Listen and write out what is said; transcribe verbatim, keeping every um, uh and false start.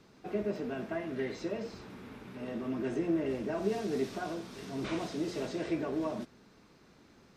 הקטע ב-אלפיים ושש, במגזין גרדיאן, זה נבחר במקום השני של השיר הכי גרוע.